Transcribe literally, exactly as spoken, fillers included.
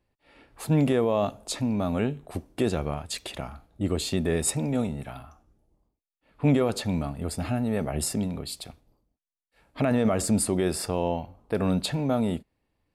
훈계와 책망을 굳게 잡아 지키라. 이것이 내 생명이니라. 훈계와 책망, 이것은 하나님의 말씀인 것이죠. 하나님의 말씀 속에서 때로는 책망이